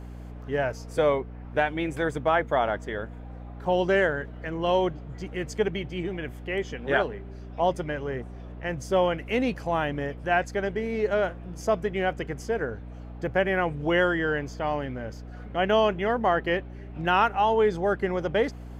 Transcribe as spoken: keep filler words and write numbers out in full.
Yes. So that means there's a byproduct here. Cold air and low, it's going to be dehumidification, really, yeah. ultimately. And so in any climate, that's going to be uh, something you have to consider, depending on where you're installing this. I know in your market, not always working with a base